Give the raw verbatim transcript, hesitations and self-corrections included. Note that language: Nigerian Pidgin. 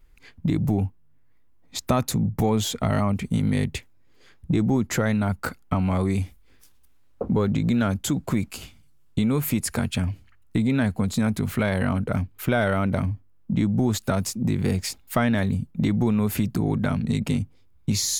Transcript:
The bull start to buzz around him head. The bull try knock am away, but the guinea too quick. He no fit catch am. The guinea continue to fly around am, fly around am. The bull start dey vex. Finally, the bull no fit hold am again. He